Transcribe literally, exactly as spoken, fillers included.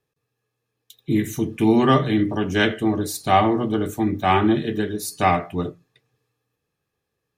In futuro è in progetto un restauro delle fontane e delle statue.